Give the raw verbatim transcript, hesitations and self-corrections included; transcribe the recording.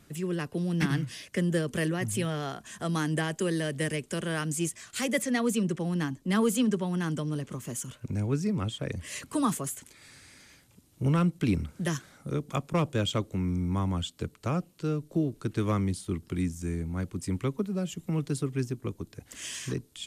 viul acum un an, când preluați mandatul de rector, am zis, haideți să ne auzim după un an. Ne auzim după un an, domnule profesor. Ne auzim, așa e. Cum a fost? Un an plin. Da. Aproape așa cum m-am așteptat, cu câteva mici surprize mai puțin plăcute, dar și cu multe surprize plăcute. Deci,